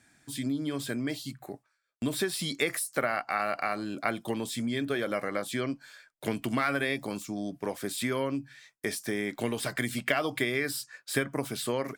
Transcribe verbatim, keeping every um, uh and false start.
y niños en México. No sé si extra a, al, al conocimiento y a la relación con tu madre, con su profesión, este, con lo sacrificado que es ser profesor